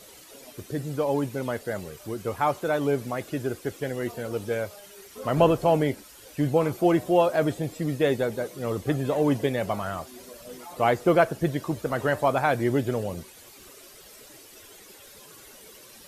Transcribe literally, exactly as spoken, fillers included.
The pigeons have always been in my family. The house that I lived, my kids are the fifth generation that lived there. My mother told me she was born in forty-four. Ever since she was there, that, that you know, the pigeons have always been there by my house. So I still got the pigeon coops that my grandfather had, the original ones.